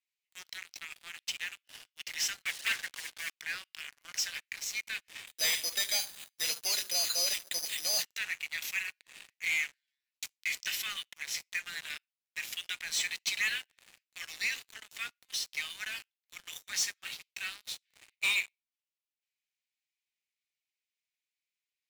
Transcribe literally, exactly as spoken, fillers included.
otros trabajadores chilenos utilizando el flash con los empleados para armarse las casitas, la hipoteca de los pobres trabajadores como si no bastara que ya fueran eh, estafados por el sistema de la, del Fondo de Pensiones chilena, coludidos con los bancos y ahora con los jueces magistrados y